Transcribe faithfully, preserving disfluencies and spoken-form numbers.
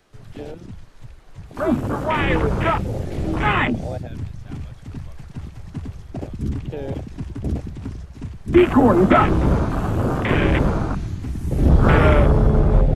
Rope the wire is up! Nice! All I have is that much. Okay. Decoy is up!